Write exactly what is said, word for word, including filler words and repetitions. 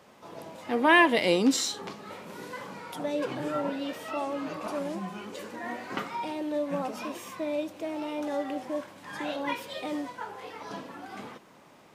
Er waren eens twee olifanten en er was een feest en hij nodigde giraf en